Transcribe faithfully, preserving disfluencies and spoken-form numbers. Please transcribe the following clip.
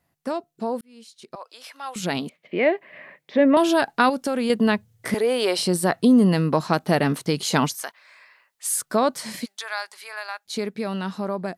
To powieść o ich małżeństwie, czy może autor jednak kryje się za innym bohaterem w tej książce? Scott Fitzgerald wiele lat cierpiał na chorobę